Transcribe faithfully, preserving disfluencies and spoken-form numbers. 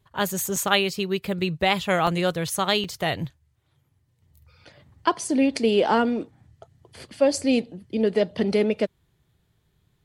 as a society we can be better on the other side then? Absolutely. Um, firstly, you know, the pandemic